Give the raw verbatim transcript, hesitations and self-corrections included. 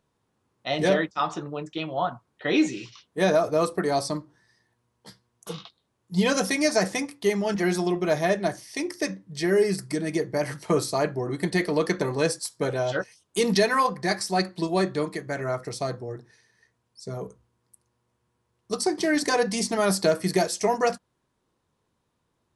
And yep. Jerry Thompson wins game one. Crazy. Yeah, that, that was pretty awesome. You know, the thing is, I think game one, Jerry's a little bit ahead, and I think that Jerry's going to get better post-sideboard. We can take a look at their lists, but uh, sure. in general, decks like blue-white don't get better after sideboard. So, looks like Jerry's got a decent amount of stuff. He's got Storm Breath